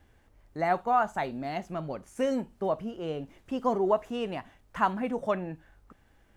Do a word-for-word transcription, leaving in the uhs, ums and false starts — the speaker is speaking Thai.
แล้วก็ใส่แมสมาหมดซึ่งตัวพี่เองพี่ก็รู้ว่าพี่เนี่ยทำให้ทุกคน